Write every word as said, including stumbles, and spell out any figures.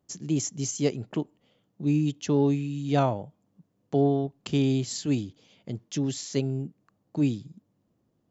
list this year include Wee Cho Yaw, Poh Kay Swee and Choo Seng Quee